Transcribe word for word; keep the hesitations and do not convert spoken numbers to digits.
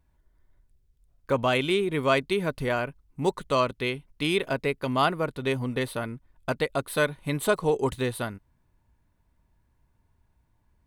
ਕਬਾਇਲੀ ਰਵਾਇਤੀ ਹਥਿਆਰ ਮੁੱਖ ਤੌਰ 'ਤੇ ਤੀਰ ਅਤੇ ਕਮਾਨ ਵਰਤਦੇ ਹੁੰਦੇ ਸਨ ਅਤੇ ਅਕਸਰ ਹਿੰਸਕ ਹੋ ਉੱਠਦੇ ਸਨ।